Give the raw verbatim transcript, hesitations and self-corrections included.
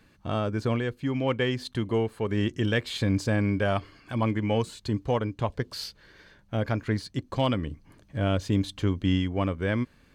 Uh, there's only a few more days to go for the elections, and uh, among the most important topics, uh, country's economy uh, seems to be one of them.